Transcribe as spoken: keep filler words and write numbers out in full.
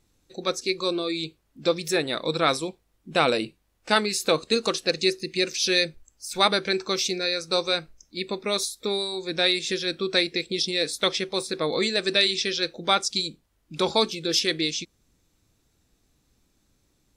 Kubackiego, no i do widzenia od razu. Dalej. Kamil Stoch, tylko czterdziesty pierwszy, słabe prędkości najazdowe i po prostu wydaje się, że tutaj technicznie Stoch się posypał. O ile wydaje się, że Kubacki dochodzi do siebie, jeśli